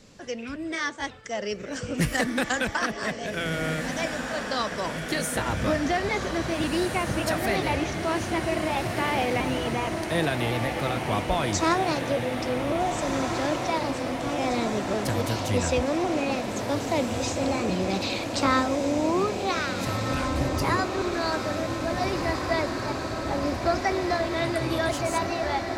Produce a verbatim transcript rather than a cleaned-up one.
Che non affaccare proprio magari un po' dopo. Che sa? Buongiorno dottor Ivica, secondo me la risposta corretta è la neve. È la neve, eccola qua. Poi ciao Radio ventuno, sono Giorgia da Santa Clara di Corte. Ciao Giorgina. E secondo me la risposta giusta è la neve. Ciao Ura. Ciao Bruno, sono Nicola di Aspetta. La risposta all'indovinello di oggi è la neve.